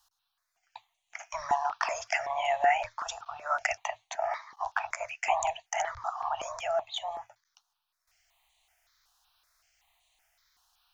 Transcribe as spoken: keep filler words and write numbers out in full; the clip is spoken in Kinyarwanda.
Impanuka y'ikamyo yabaye kuri uyu wa gatatu mu kagari ka Nyarutarama umurenge wa Byumba.